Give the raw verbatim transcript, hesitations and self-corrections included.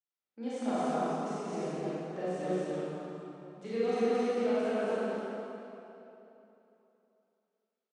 Не сразу, постепенно, тестируем. девяносто девять процентов